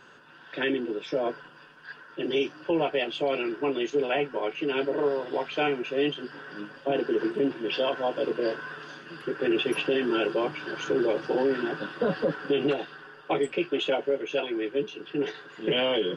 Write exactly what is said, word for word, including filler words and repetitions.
came into the shop and he pulled up outside on one of these little ag bikes, you know, like sewing machines, and I had a bit of a grin for myself. I've had about fifteen or sixteen motorbikes, and I've still got four, you know. And uh, I could kick myself for ever selling me Vincent, you know. Yeah, yeah.